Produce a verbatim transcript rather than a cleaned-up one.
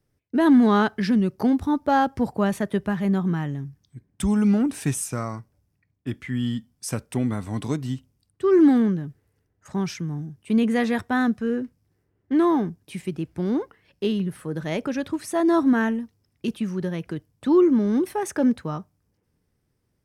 Ben moi, je ne comprends pas pourquoi ça te paraît normal. Tout le monde fait ça. Et puis, ça tombe un vendredi. Tout le monde. Franchement, tu n'exagères pas un peu? Non, tu fais des ponts et il faudrait que je trouve ça normal. Et tu voudrais que tout le monde fasse comme toi.